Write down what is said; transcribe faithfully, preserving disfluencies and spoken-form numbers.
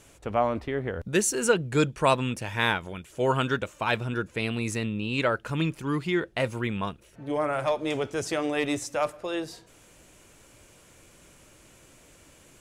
to volunteer here. This is a good problem to have when four hundred to five hundred families in need are coming through here every month. You want to help me with this young lady's stuff, please?